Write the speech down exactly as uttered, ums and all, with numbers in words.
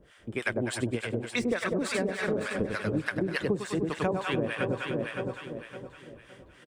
che da acustiche fischiato così anche a questo